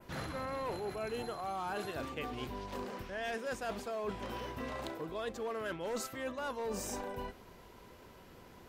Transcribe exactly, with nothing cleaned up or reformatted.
Nobody knows. Oh, I don't think that hit me. As this episode, we're going to one of my most feared levels.